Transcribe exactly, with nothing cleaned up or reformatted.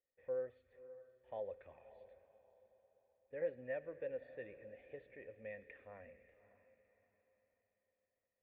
First, Holocaust. There has never been a city in the history of mankind